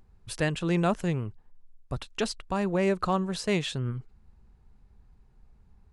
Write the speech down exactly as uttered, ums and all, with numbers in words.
Substantially nothing, but just by way of conversation.